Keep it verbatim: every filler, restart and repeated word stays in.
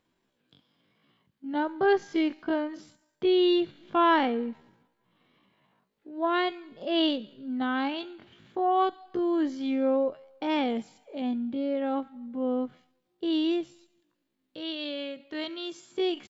Number sequence T five one eight nine four two zero S and date of birth is twenty-six